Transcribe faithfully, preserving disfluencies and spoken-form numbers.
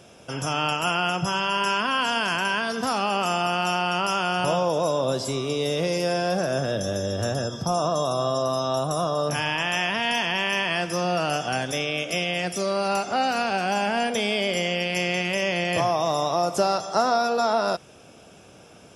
他蟠桃，头心泡，孩子李子你，抱着了。